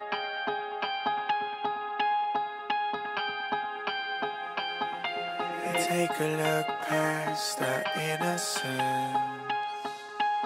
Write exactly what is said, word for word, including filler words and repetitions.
Take a look past our innocence.